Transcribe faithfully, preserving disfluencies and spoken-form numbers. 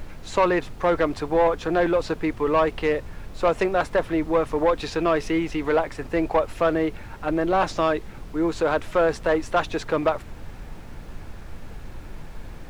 solid programme to watch. I know lots of people like it, so I think that's definitely worth a watch. It's a nice, easy, relaxing thing, quite funny. And then last night we also had First Dates. That's just come back.